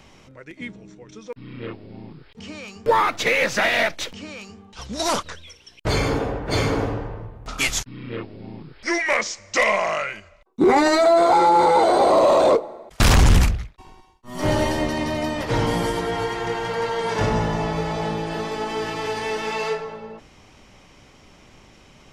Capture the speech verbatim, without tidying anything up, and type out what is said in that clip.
by the evil forces of King. What is it? King. Look! It's you must die!